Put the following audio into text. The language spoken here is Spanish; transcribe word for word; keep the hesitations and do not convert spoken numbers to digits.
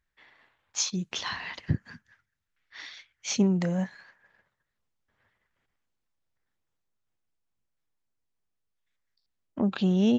Sí, claro, sin duda. Ok,